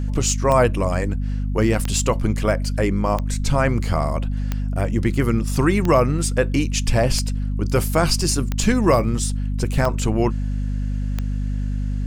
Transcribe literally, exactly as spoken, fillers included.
For Stride Line, where you have to stop and collect a marked time card. Uh, you'll be given three runs at each test, with the fastest of two runs to count toward